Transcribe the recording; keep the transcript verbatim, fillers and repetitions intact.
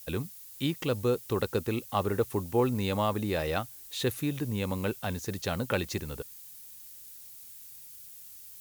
എന്നിരുന്നാലും, ഈ ക്ലബ്ബ് തുടക്കത്തിൽ അവരുടെ ഫുട്ബോൾ നിയമാവലിയായ ഷെഫീൽഡ് നിയമങ്ങൾ അനുസരിച്ചാണ് കളിച്ചിരുന്നത്.